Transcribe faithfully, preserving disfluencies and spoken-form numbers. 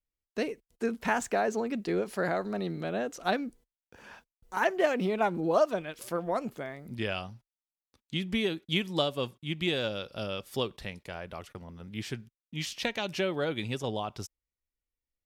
They the past guys only could do it for however many minutes. I'm I'm down here and I'm loving it for one thing. Yeah. You'd be a you'd love a you'd be a, a float tank guy, Doctor London. You should you should check out Joe Rogan. He has a lot to say.